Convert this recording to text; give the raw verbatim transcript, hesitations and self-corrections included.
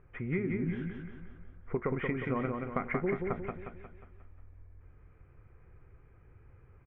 to use for drum machine designer factory voice patches.